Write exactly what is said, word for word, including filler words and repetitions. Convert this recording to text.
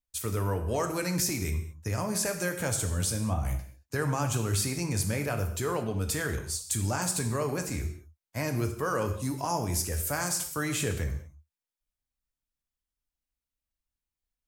For their award-winning seating, they always have their customers in mind. Their modular seating is made out of durable materials to last and grow with you. And with Burrow, you always get fast, free shipping.